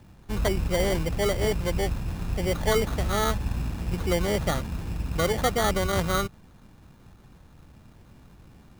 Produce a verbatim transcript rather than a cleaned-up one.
צריך להישאר בכל העת ובכל שעה בשלמות. ברך אתה אדוני